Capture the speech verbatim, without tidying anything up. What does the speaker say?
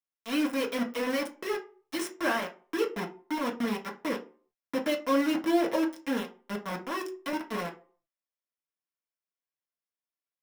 I V M electric described people who made a pick to take only two or three of our boys and girls.